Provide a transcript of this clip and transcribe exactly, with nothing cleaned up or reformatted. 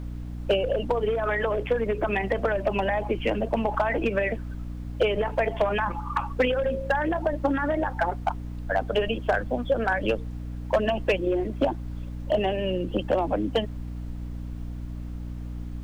Eh, él podría haberlo hecho directamente, pero él tomó la decisión de convocar y ver eh, las personas, priorizar las personas de la casa, para priorizar funcionarios con experiencia en el sistema penitenciario.